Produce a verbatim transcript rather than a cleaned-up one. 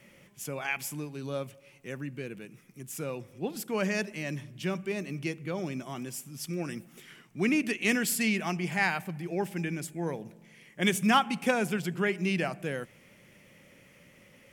So I absolutely love every bit of it. And so we'll just go ahead and jump in and get going on this this morning. We need to intercede on behalf of the orphaned in this world. And it's not because there's a great need out there.